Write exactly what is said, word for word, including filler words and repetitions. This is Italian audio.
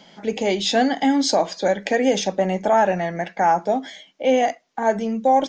Application è un software che riesce a penetrare nel mercato e ad imporsi